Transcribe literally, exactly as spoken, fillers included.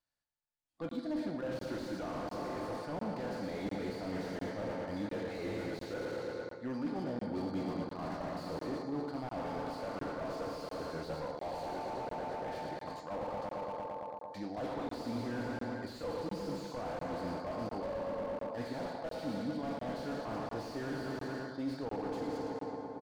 But even if you register pseudonymously, if a film gets made based on your screenplay and you get paid for the script, your legal name will be on the contract, so it will come out in the discovery process if there's ever a lawsuit or the information becomes relevant. If you like what you see here, if so, please subscribe using the button below. And if you have a question you'd like answered on this series, please go over to